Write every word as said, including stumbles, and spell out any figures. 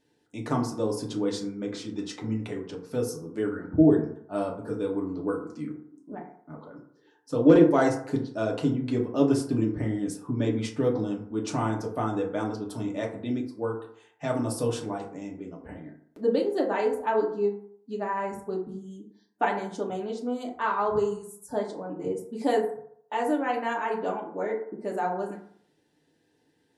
it comes to those situations, make sure that you communicate with your professors are very important uh, because they're willing to work with you. Right. Okay. So what advice could uh, can you give other student parents who may be struggling with trying to find that balance between academics, work, having a social life, and being a parent? The biggest advice I would give you guys would be financial management. I always touch on this because as of right now, I don't work because I wasn't